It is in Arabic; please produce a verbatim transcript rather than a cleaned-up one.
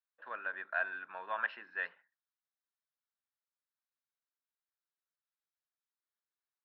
ولا بيبقى الموضوع ماشي ازاي؟